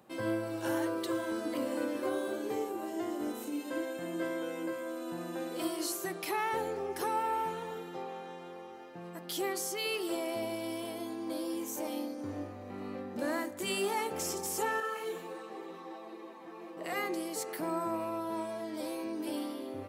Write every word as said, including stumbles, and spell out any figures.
Can't see anything but the exit sign, and it's calling me.